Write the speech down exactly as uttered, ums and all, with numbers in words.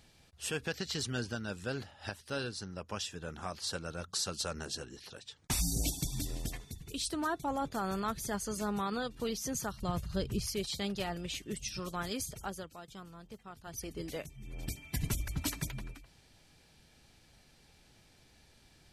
Söhbəti keçməzdən əvvəl həftə ərzində baş verən hadisələrə qısaca nəzər yetirək. İctimai Palatanın aksiyası zamanı polisin saxladığı İsveçdən gəlmiş üç jurnalist Azərbaycandan deportasiya edildi.